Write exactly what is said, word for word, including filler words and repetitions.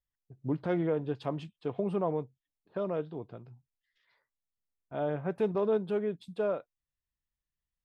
물타기가 이제 잠시, 저 홍수나면 헤어나지도 못한다. 아, 하여튼 너는 저기 진짜